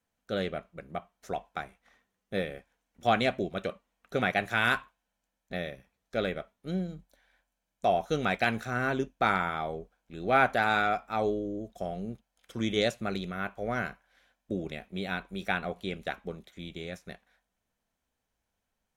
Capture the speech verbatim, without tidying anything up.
ก็เลยแบบเหมือนแบบฟลอปไปเออพอเนี้ยปู่มาจดเครื่องหมายการค้าเออก็เลยแบบอืมต่อเครื่องหมายการค้าหรือเปล่าหรือว่าจะเอาของ ทรี ดี เอส มารีมาสเพราะว่าปู่เนี่ยมีอาจมีการเอาเกมจากบน ทรี ดี เอส เนี่ย